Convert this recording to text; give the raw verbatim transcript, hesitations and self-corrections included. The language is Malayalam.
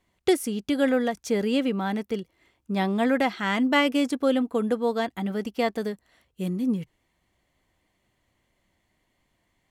എട്ട് സീറ്റുകളുള്ള ചെറിയ വിമാനത്തിൽ ഞങ്ങളുടെ ഹാൻഡ് ബാഗേജ് പോലും കൊണ്ടുപോകാൻ അനുവദിക്കാത്തത് എന്നെ ഞെട്ടിച്ചു.